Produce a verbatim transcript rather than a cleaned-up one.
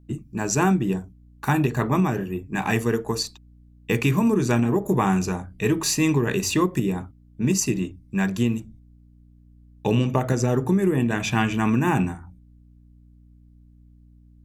na Zambia kandi ekagwa amariri na Ivory Coast. Ekiha omu ruzaana rw'okubanza erikusingurwa Ethiopia, Misiri na Guinea. Omu mpaka za rukumi rwenda nshanju na munaana